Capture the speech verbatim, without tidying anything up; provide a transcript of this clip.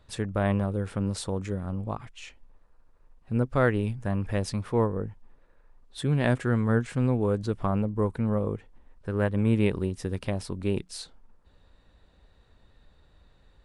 answered by another from the soldier on watch. And the party, then passing forward, soon after emerged from the woods upon the broken road that led immediately to the castle gates.